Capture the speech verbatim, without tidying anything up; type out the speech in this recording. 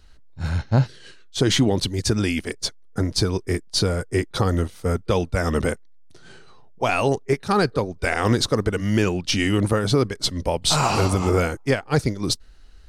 Uh-huh. So she wanted me to leave it until it uh, it kind of uh, dulled down a bit. Well, it kind of dulled down. It's got a bit of mildew and various other bits and bobs. Oh. Yeah, I think it looks